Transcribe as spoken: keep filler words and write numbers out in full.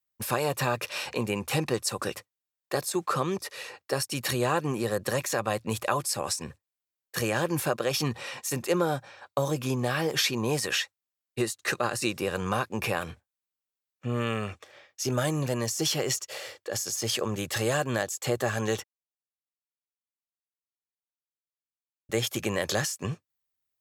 Feiertag in den Tempel zuckelt. Dazu kommt, dass die Triaden ihre Drecksarbeit nicht outsourcen. Triadenverbrechen sind immer original chinesisch. Ist quasi deren Markenkern. Hm, Sie meinen, wenn es sicher ist, dass es sich um die Triaden als Täter handelt, Verdächtigen entlasten?